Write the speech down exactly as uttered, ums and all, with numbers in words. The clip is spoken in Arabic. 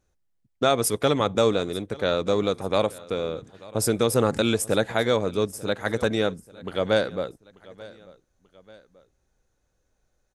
لا بس بتكلم على الدولة، يعني انت كدولة هتعرف ت... حاسس انت مثلا هتقلل استهلاك حاجة وهتزود استهلاك حاجة تانية بغباء بقى.